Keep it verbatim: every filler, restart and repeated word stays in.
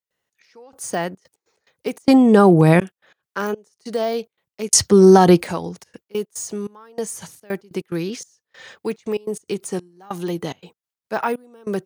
Short said, it's in nowhere, and today it's bloody cold. It's minus thirty degrees, which means it's a lovely day. But I remember